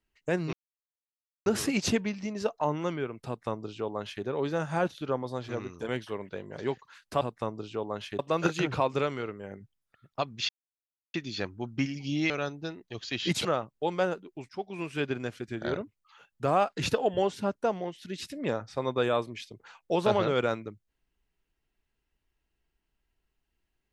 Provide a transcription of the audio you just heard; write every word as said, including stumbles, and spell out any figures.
Yani Hı nasıl hı. içebildiğinizi anlamıyorum tatlandırıcı olan şeyler. O yüzden her türlü Ramazan şerbeti Hmm. demek zorundayım ya. Yok tatlandırıcı olan şey. Tatlandırıcıyı kaldıramıyorum yani. Abi bir şey diyeceğim. Bu bilgiyi öğrendin yoksa işte İçme. Oğlum ben uz- çok uzun süredir nefret ha. ediyorum. Daha işte o Monster hatta Monster içtim ya sana da yazmıştım. O zaman Aha. öğrendim.